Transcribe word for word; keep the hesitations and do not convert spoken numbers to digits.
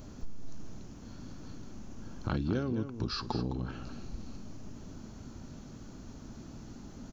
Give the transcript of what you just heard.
А я вот Пышкова.